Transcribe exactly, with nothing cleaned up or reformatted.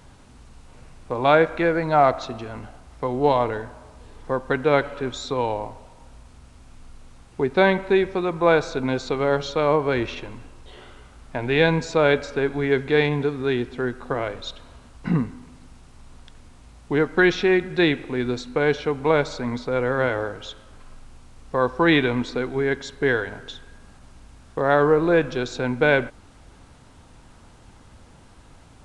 for life-giving oxygen, for water, for productive soil. We thank Thee for the blessedness of our salvation and the insights that we have gained of Thee through Christ. We appreciate deeply the special blessings that are ours, for freedoms that we experience, for our religious and Baptist